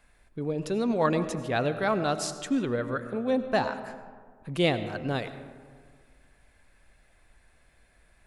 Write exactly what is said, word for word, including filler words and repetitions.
We went in the morning to gather ground nuts to the river and went back again that night.